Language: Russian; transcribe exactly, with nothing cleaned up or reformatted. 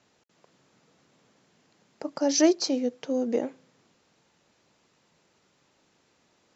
покажите ютубе